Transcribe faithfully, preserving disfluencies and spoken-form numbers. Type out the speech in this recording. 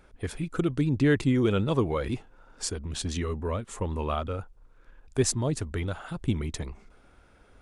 "If he could have been dear to you in another way," said Missus Yeobright from the ladder, "this might have been a happy meeting."